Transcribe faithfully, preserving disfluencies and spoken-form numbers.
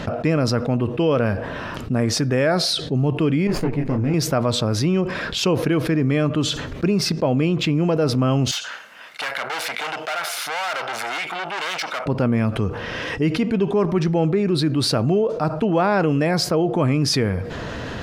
apenas a condutora. Na I C dez, o motorista, que também estava sozinho, sofreu ferimentos, principalmente em uma das mãos, que acabou ficando para fora do veículo durante o capotamento. Equipe do Corpo de Bombeiros e do SAMU atuaram nesta ocorrência.